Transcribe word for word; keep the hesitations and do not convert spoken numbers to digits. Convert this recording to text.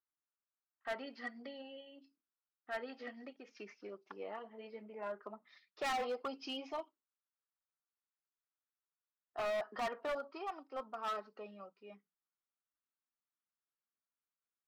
हरी झंडी, हरी झंडी किस चीज की होती है यार? हरी झंडी लाल कमल, क्या है ये? कोई चीज है? अ, घर पे होती है मतलब बाहर कहीं होती है?